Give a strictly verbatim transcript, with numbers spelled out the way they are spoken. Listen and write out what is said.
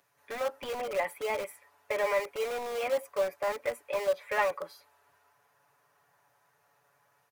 No tiene glaciares, pero mantiene nieves constantes en los flancos.